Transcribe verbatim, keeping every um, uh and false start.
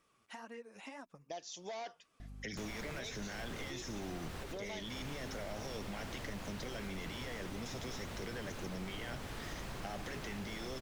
How did it happen? That's what el gobierno nacional, en su eh, línea de trabajo dogmática en contra de la minería y algunos otros sectores de la economía, ha pretendido